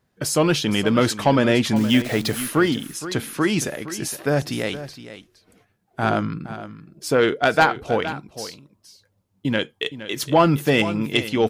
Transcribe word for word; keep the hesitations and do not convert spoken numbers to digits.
Astonishingly, the most common age in the U K to freeze, to freeze eggs is thirty-eight. Um, so at that point, you know, it's one thing if you're